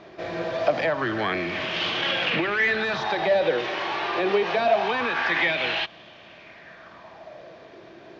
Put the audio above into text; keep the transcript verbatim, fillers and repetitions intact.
of everyone. We're in this together, and we've got to win it together.